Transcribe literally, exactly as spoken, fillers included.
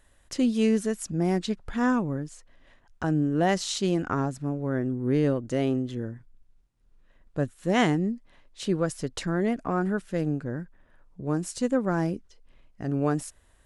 to use its magic powers unless she and Ozma were in real danger. But then she was to turn it on her finger, once to the right and once